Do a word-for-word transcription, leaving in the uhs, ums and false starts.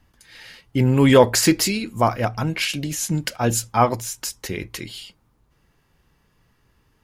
In New York City war er anschließend als Arzt tätig.